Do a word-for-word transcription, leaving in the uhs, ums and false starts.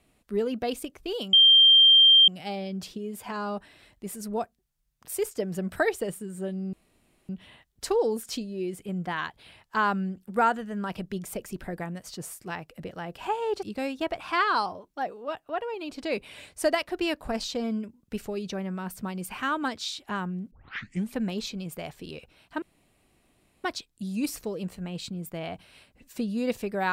really basic thing. And here's how, this is what systems and processes and tools to use in that, um, rather than like a big sexy program that's just like a bit like, hey, you go, yeah, but how? Like, what, what do I need to do? So that could be a question before you join a mastermind is how much um, information is there for you? How much useful information is there for you to figure out